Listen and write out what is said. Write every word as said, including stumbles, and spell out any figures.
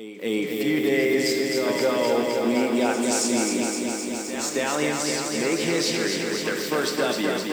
A few days ago, we got to see Stallions make history with their first W.